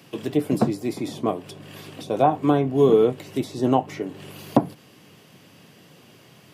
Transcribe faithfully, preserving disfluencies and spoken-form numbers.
But the difference is this is smoked. So that may work. This is an option.